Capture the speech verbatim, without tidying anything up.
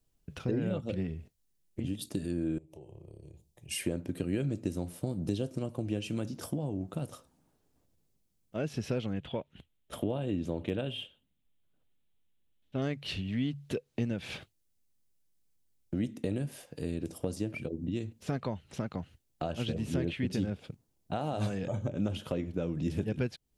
Très bien. D'ailleurs, les- Oui. juste, euh, pour, euh, je suis un peu curieux, mais tes enfants, déjà, t'en as combien? Tu m'as dit trois ou quatre? Ouais, c'est ça, j'en ai trois. Trois, et ils ont quel âge? Cinq, huit et neuf. Huit et neuf, et le troisième, tu l'as oublié. Cinq ans, cinq ans. Ah, Ah, je j'ai l'ai dit oublié, cinq, le huit et petit. neuf. Ah, Non, il n'y a, non, je croyais que tu as oublié. y a pas de